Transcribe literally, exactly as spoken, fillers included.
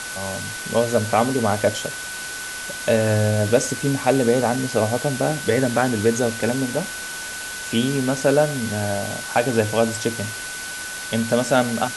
اه معظم تعاملي مع كاتشب. آه بس في محل بعيد عني صراحة بقى، بعيدا بقى عن البيتزا والكلام من ده، في مثلا آه حاجة زي فرايد تشيكن. انت مثلا